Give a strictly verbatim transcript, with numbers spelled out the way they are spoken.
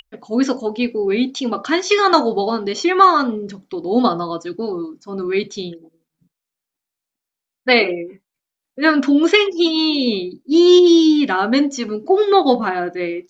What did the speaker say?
거기서 거기고 웨이팅 막 한 시간 하고 먹었는데 실망한 적도 너무 많아가지고 저는 웨이팅. 네. 왜냐면 동생이 이 라멘집은 꼭 먹어봐야 돼.